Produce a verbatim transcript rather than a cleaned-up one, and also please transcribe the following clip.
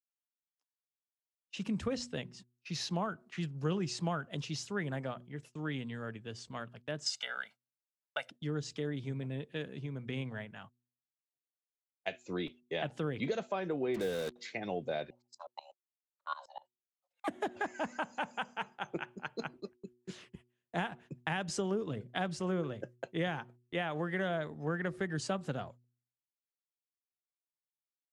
She can twist things. She's smart. She's really smart. And she's three. And I go, you're three and you're already this smart. Like, that's scary. Like, you're a scary human uh, human being right now. At three, yeah. At three. You got to find a way to channel that. a- absolutely. Absolutely. Yeah. Yeah. We're going to, we're going to figure something out.